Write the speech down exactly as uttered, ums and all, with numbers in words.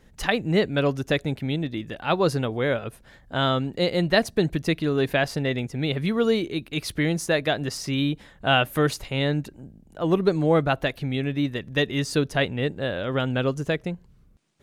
tight-knit metal detecting community that I wasn't aware of. Um, and, and that's been particularly fascinating to me. Have you really e- experienced that, gotten to see uh, firsthand a little bit more about that community that, that is so tight-knit uh, around metal detecting?